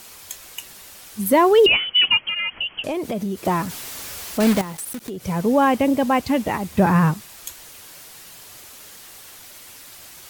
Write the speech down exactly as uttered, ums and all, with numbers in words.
Zawiya ‘yan ɗariƙa wanda suke taruwa don gabatar da addu'a.